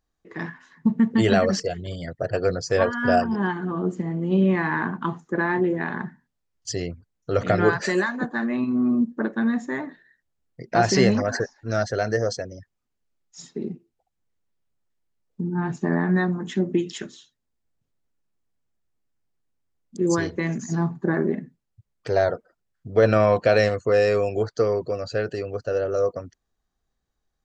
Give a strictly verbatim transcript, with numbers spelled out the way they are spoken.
Y la Oceanía para conocer Australia. Ah, Oceanía, Australia Sí, los y Nueva canguros. Zelanda también pertenece a Ah, sí, es Oceanía. Nueva, Ze- Nueva Zelanda es de Oceanía. Sí, Nueva Zelanda hay muchos bichos, igual Sí, que en, en Australia. claro. Bueno, Karen, fue un gusto conocerte y un gusto haber hablado contigo.